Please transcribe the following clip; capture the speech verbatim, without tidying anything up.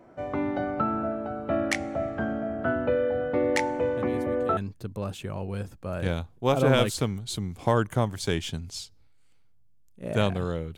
As we can to bless you all with, but yeah, we'll have to have like... some some hard conversations yeah. down the road.